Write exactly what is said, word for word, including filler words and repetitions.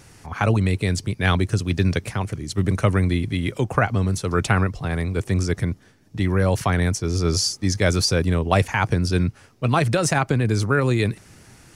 How do we make ends meet now because we didn't account for these? We've been covering the the oh crap moments of retirement planning, the things that can derail finances. As these guys have said, you know, life happens. And when life does happen, it is rarely an